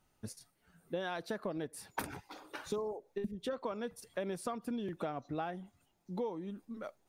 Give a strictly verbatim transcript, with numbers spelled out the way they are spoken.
Then I check on it. So if you check on it and it's something you can apply, go. You,